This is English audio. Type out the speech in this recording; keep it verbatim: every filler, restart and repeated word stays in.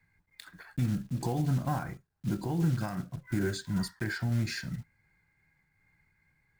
In GoldenEye, the Golden Gun appears in a special mission.